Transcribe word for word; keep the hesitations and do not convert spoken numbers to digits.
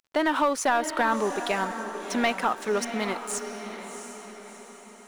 Then a wholesale scramble began to make up for lost minutes.